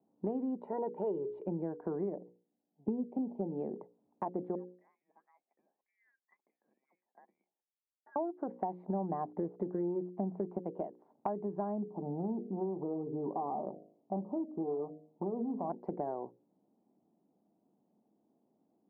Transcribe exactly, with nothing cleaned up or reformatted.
Maybe turn a page in your career. Be continued at the Georgia. Our professional master's degrees and certificates are designed to meet you where you are and take you where you want to go.